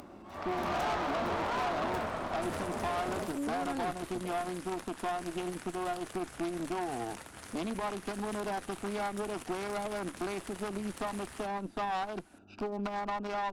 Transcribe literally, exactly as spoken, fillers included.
Ocean pilot and Motorbotters and Oranges are trying to get into the race with Green Door. Anybody can win it at the three hundred. Aguero and Bless is released on the stand side. Strawman on the outside.